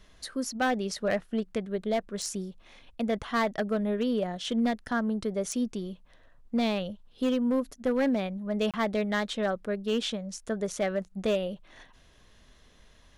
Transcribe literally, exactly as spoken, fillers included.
whose bodies were afflicted with leprosy, and that had a gonorrhea, should not come into the city. Nay, he removed the women when they had their natural purgations till the seventh day.